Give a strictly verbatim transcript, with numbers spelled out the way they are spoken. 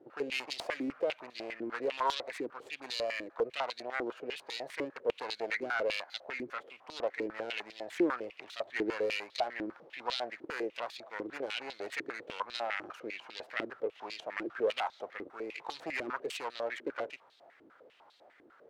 quindi questa lite, quindi vediamo ora che sia possibile contare di nuovo sulle extension per poter delegare a quell'infrastruttura che ne ha le dimensioni, il fatto di avere i camion più grandi e il traffico ordinario invece che ritorna sui, sulle strade per cui insomma è più adatto, per cui confidiamo che siano rispettati